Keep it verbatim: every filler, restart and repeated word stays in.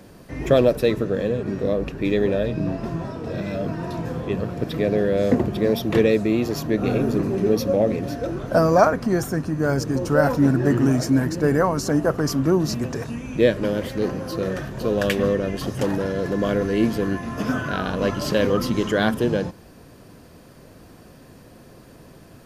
Try not to take it for granted and go out and compete every night, and um, you know, put together uh, put together some good A Bs and some good games and win some ball games. And a lot of kids think you guys get drafted in the big leagues the next day. They always say you got to pay some dues to get there. Yeah, no, absolutely. It's a it's a long road, obviously, from the the minor leagues, and uh, like you said, once you get drafted, I